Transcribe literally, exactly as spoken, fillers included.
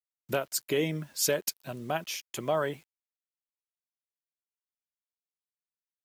That's game, set and match to Murray.